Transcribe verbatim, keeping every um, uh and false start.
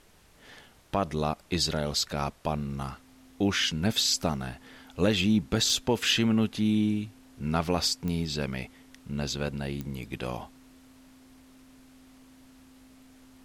Padla izraelská panna, už nevstane, leží bez povšimnutí na vlastní zemi, nezvedne ji nikdo.